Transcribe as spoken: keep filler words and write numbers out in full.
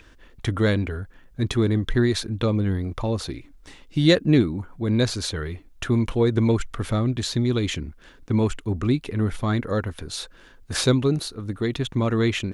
to grandeur, and to an imperious and domineering policy. He yet knew, when necessary, to employ the most profound dissimulation, the most oblique and refined artifice, the semblance of the greatest moderation